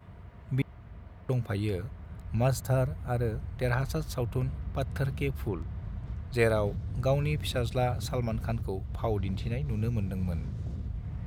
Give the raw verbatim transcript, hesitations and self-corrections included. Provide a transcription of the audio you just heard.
बिथांनि उनाव दंफायो मझधार आरो देरहासाद सावथुन पत्थर के फूल, जेराव गावनि फिसाज्ला सलमान खानखौ फाव दिन्थिनाय नुनो मोनदोंमोन।